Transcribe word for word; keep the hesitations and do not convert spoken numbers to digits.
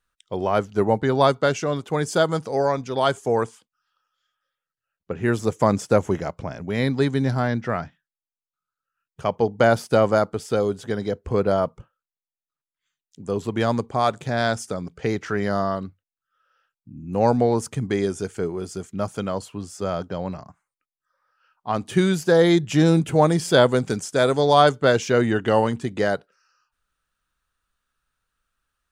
A live, there won't be a live best show on the twenty-seventh or on July fourth. But here's the fun stuff we got planned. We ain't leaving you high and dry. Couple best of episodes going to get put up. Those will be on the podcast, on the Patreon. Normal as can be, as if it was, if nothing else was uh, going on. On Tuesday, June twenty-seventh, instead of a live best show, you're going to get